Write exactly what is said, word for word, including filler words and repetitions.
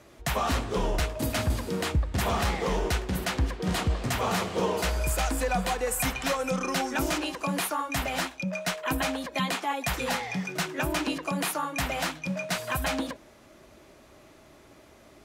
Pardon, pardon, pardon. Ça c'est la voix des cyclones rouges. Lo único sombe, abanita taille. Lo único sombe, abanita.